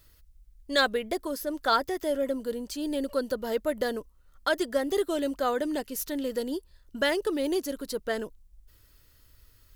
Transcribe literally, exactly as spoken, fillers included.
నా బిడ్డ కోసం ఖాతా తెరవడం గురించి నేను కొంత భయపడ్డాను, అది గందరగోళం కావడం నాకిష్టం లేదని బ్యాంకు మేనేజర్కు చెప్పాను.